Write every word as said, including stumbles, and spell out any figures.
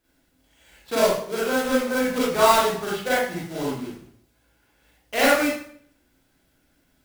So let, let, let me put God in perspective for you. Every